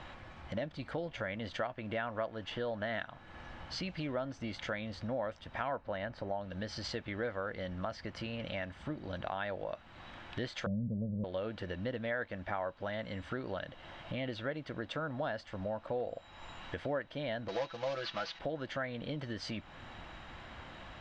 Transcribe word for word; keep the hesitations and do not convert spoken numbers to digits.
An empty coal train is dropping down Rutledge Hill now. C P runs these trains north to power plants along the Mississippi River in Muscatine and Fruitland, Iowa. This train delivers a load to the Mid-American Power Plant in Fruitland and is ready to return west for more coal. Before it can, the locomotives must pull the train into the C P